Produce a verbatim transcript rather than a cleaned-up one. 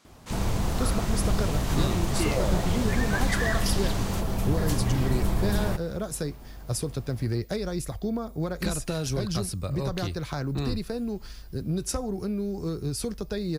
تصبح مستقرة. السلطة التنفيذية اليوم ما عادش فيها رئيس واحد هو رئيس الجمهورية، فيها رئيسي السلطة التنفيذية، أي رئيس الحكومة ورئيس كارتاج والقصبة بطبيعة أوكي. الحال، وبالتالي فإنه نتصوروا إنه سلطتي